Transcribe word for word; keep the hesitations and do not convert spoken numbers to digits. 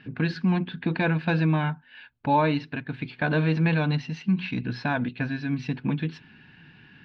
Por isso que muito que eu quero fazer uma pós para que eu fique cada vez melhor nesse sentido, sabe? Que às vezes eu me sinto muito